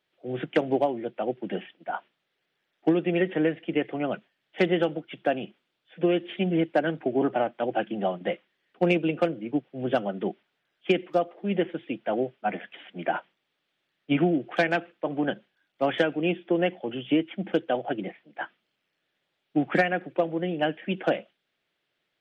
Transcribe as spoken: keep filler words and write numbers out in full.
공습 경보가 울렸다고 보도했습니다. 볼로디미르 젤렌스키 대통령은 체제 전복 집단이 수도에 침입했다는 보고를 받았다고 밝힌 가운데 토니 블링컨 미국 국무장관도 키예프가 포위됐을 수 있다고 말을 밝혔습니다. 이후 우크라이나 국방부는 러시아군이 수도 내 거주지에 침투했다고 확인했습니다. 우크라이나 국방부는 이날 트위터에